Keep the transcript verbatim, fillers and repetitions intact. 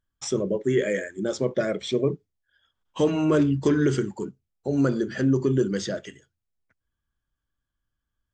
محصلة بطيئة، يعني ناس ما بتعرف شغل، هم الكل في الكل، هم اللي بيحلوا كل المشاكل يعني.